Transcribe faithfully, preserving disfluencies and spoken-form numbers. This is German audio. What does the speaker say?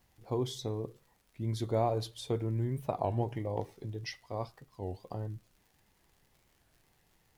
Postal ging sogar als Pseudonym für Amoklauf in den Sprachgebrauch ein.